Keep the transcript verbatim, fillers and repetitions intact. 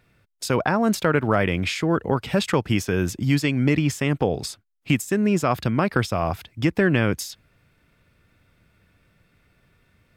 So Alan started writing short orchestral pieces using MIDI samples. He'd send these off to Microsoft, get their notes,